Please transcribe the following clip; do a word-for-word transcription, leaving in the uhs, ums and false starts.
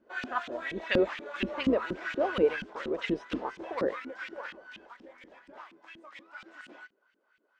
happened. So the thing that we're still waiting for, which is the report.